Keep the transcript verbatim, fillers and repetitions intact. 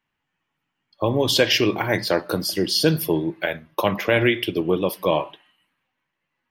Homosexual acts are considered sinful and contrary to the will of God.